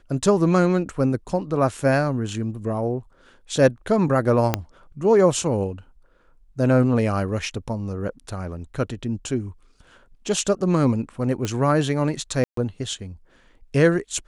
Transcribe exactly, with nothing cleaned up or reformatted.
until the moment when the Comte de la Fère, resumed Raoul, said, "Come, Bragelonne, draw your sword." Then only I rushed upon the reptile and cut it in two, just at the moment when it was rising on its tail and hissing. Ere it